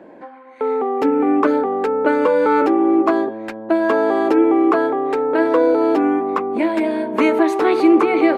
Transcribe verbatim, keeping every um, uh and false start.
Ja, ja, wir versprechen dir hier